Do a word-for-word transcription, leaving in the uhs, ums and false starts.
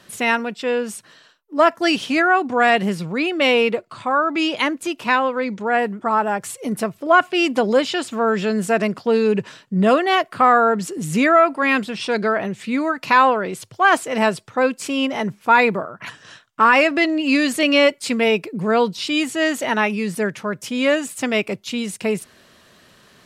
sandwiches. Luckily, Hero Bread has remade carby, empty-calorie bread products into fluffy, delicious versions that include no net carbs, zero grams of sugar, and fewer calories. Plus, it has protein and fiber. I have been using it to make grilled cheeses, and I use their tortillas to make a cheese case.